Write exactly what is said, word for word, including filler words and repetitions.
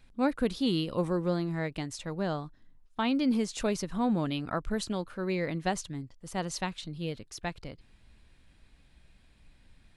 Nor could he, overruling her against her will, find in his choice of homeowning or personal career investment the satisfaction he had expected.